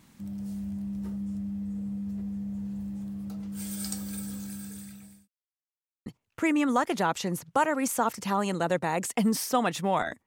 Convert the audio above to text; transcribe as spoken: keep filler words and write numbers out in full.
Premium luggage options, buttery soft Italian leather bags, and so much more.